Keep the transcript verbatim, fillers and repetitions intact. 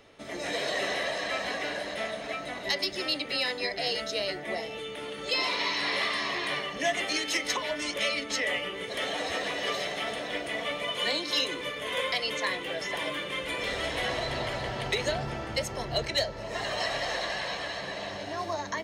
I think you need to be on your A J way. Yeah! None of you can call me A J. Thank you. Anytime, bro side. Big up? This bump. Okay, up.